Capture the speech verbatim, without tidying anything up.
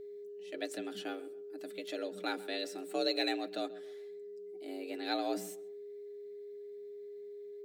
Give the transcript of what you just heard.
שבעצם עכשיו התפקיד שלו הוחלף, והריסון פורד יגלם אותו, גנרל רוס